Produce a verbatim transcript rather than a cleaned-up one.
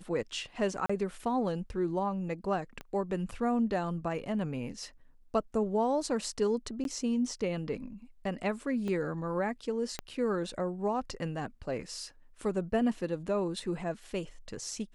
which has either fallen through long neglect or been thrown down by enemies. But the walls are still to be seen standing, and every year miraculous cures are wrought in that place, for the benefit of those who have faith to seek